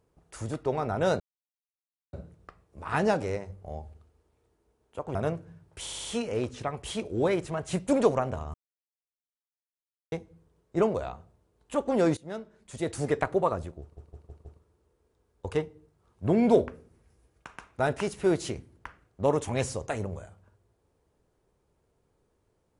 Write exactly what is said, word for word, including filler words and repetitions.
두 주 동안 나는 만약에 어, 조금 나는 피에이치랑 피오에이치만 집중적으로 한다. 이런 거야. 조금 여유 있으면 주제 두 개 딱 뽑아가지고. 오케이? 농도. 나는 피에이치, 피오에이치. 너로 정했어. 딱 이런 거야.